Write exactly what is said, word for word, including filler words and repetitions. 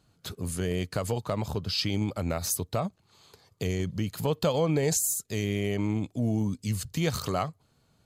וכעבור כמה חודשים אנס אותה. בעקבות האונס הוא הבטיח לה